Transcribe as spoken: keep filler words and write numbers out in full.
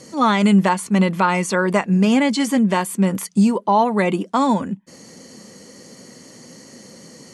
online investment advisor that manages investments you already own.